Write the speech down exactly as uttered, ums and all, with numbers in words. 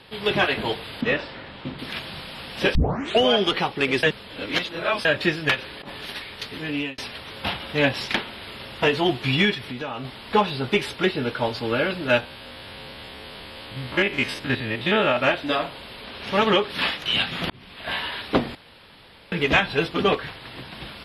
Mechanical. Yes. So all the coupling is... It isn't it? It really is. Yes. And it's all beautifully done. Gosh, there's a big split in the console there, isn't there? Great big split in it. Do you know about that? No. Well, have a look. Yeah. I think it matters, but look.